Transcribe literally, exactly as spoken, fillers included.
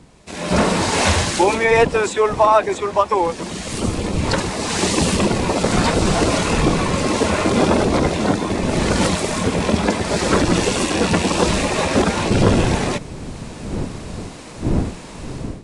Vaut mieux être sur le bras que sur le bateau.